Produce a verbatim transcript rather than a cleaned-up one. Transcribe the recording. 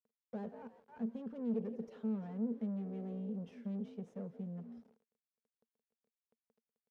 But I think when you give it the time and you really entrench yourself in the